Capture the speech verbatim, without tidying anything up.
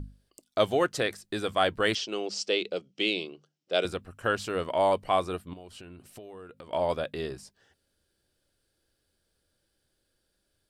A vortex is a vibrational state of being that is a precursor of all positive motion, forward of all that is.